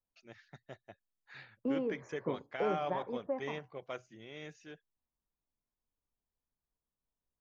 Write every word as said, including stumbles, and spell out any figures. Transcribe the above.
né? Tudo tem que ser com Isso, calma, com exa isso é tempo, com paciência.